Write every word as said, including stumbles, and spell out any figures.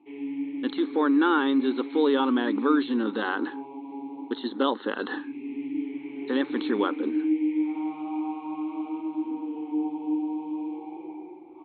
The two forty-nines is a fully automatic version of that, which is belt-fed. It's an infantry weapon.